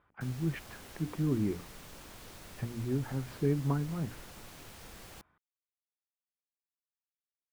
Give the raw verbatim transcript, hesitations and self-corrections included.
I wished to kill you, and you have saved my life.